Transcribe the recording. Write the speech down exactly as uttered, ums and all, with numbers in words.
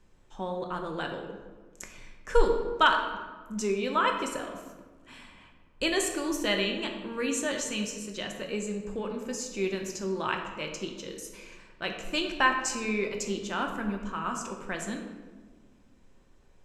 whole other level. Cool, but do you like yourself? In a school setting, research seems to suggest that it is important for students to like their teachers. Like, think back to a teacher from your past or present